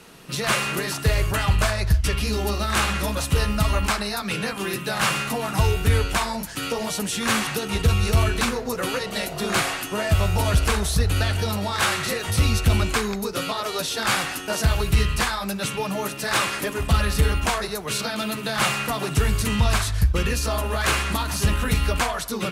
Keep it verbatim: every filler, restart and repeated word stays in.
Jet, wrist day, brown bag, tequila with lime. Gonna spend all our money, I mean every dime. Cornhole, beer pong, throwing some shoes. W W R D, what would a redneck do? Grab a bar stool, sit back, unwind. Jet T's coming through with a bottle of shine. That's how we get down in this one horse town. Everybody's here to party, yeah, we're slamming them down. Probably drink too much, but it's alright. Moccasin Creek, a bar stool.